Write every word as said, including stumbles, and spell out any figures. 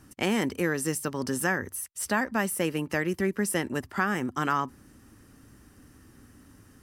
and irresistible desserts. Start by saving thirty-three percent with Prime on all